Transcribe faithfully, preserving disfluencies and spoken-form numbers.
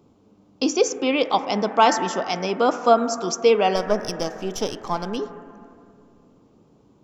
Is this spirit of enterprise which will enable firms to stay relevant in the future economy?